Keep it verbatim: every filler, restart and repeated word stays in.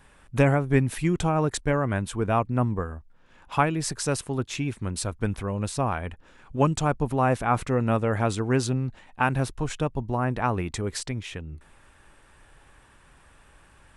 There have been futile experiments without number. Highly successful achievements have been thrown aside. One type of life after another has arisen and has pushed up a blind alley to extinction.